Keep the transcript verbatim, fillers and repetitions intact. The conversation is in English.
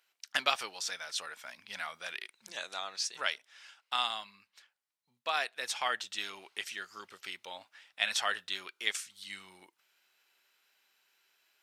And Buffett will say that sort of thing, you know, that it, yeah, the honesty, right? Um, but that's hard to do if you're a group of people, and it's hard to do if you